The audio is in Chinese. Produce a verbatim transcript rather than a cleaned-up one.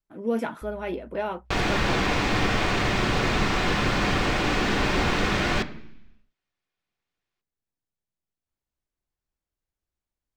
如果想喝的话也不要。